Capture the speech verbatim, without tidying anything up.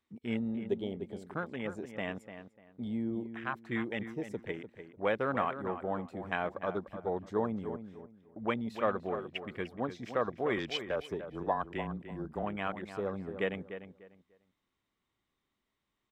in the game, because currently as it stands, you have to anticipate whether or not you're going to have other people join you when you start a voyage, because once you start a voyage, that's it. You're locked in, you're going out, you're sailing, you're getting